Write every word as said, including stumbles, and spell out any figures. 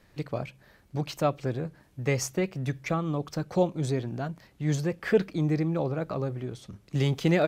var. Bu kitapları destek dükkan nokta com üzerinden yüzde kırk indirimli olarak alabiliyorsun. Linkini